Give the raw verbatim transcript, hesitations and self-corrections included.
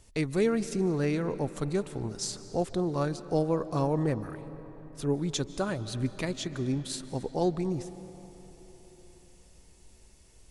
A very thin layer of forgetfulness often lies over our memory, through which at times we catch a glimpse of all beneath.